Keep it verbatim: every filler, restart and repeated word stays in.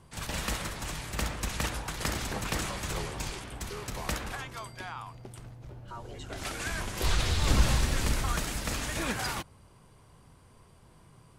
Tango down. How interesting.